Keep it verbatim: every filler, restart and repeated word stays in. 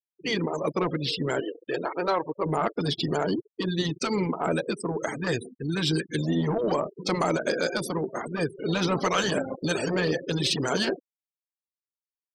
قيل مع الأطراف الاجتماعية، لأن احنا نعرفوا ثم عقد اجتماعي اللي تم على إثر أحداث اللجنة اللي هو تم على إثر أحداث اللجنة الفرعية للحماية الاجتماعية.